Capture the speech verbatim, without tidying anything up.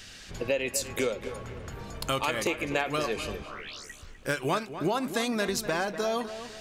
that it's good. Okay. I'm taking that well, position. Uh, one one thing that is bad though